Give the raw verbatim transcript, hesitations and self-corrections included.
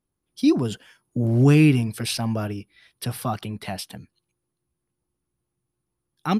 He was waiting for somebody to fucking test him. I'm